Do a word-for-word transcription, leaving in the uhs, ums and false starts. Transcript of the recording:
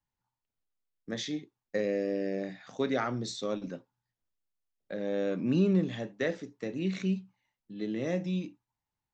ماشي. آه خد يا عم السؤال ده. آه مين الهداف التاريخي لنادي